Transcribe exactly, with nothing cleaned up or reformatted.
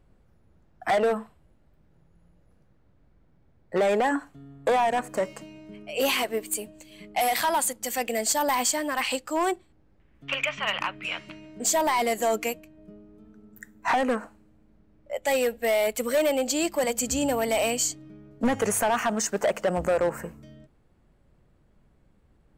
الو ليلى، ايه عرفتك؟ ايه حبيبتي، آه خلاص اتفقنا ان شاء الله عشانه راح يكون في القصر الابيض ان شاء الله على ذوقك. حلو. طيب آه تبغينا نجيك ولا تجينا ولا ايش؟ ما ادري الصراحة، مش متأكدة من ظروفي.